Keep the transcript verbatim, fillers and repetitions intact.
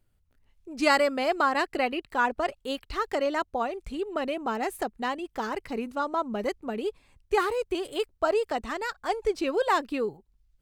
જ્યારે મેં મારા ક્રેડિટ કાર્ડ પર એકઠા કરેલા પોઈન્ટથી મને મારા સપનાની કાર ખરીદવામાં મદદ મળી ત્યારે તે એક પરીકથાના અંત જેવું લાગ્યું.